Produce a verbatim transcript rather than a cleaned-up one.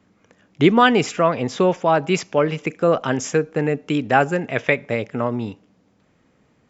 demand is strong and so far this political uncertainty doesn't affect the economy